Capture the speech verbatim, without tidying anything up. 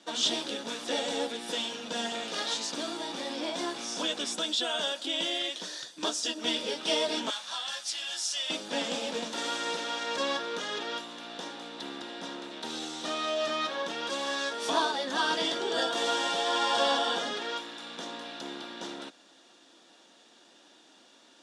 Shake it with everything back. She's moving her hips with a slingshot kick. Must admit you're getting my heart too sick, baby. Falling hard in love.